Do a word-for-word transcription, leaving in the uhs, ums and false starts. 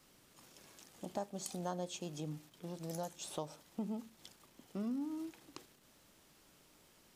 Вот так мы с ним на ночь едим. Уже двенадцать часов.